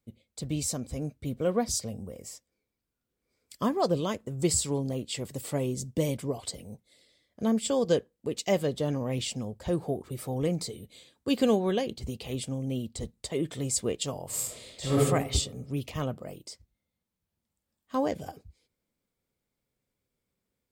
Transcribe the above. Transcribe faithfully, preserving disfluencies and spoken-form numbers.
to be something people are wrestling with. I rather like the visceral nature of the phrase bed rotting, and I'm sure that whichever generational cohort we fall into, we can all relate to the occasional need to totally switch off, to refresh and recalibrate. However,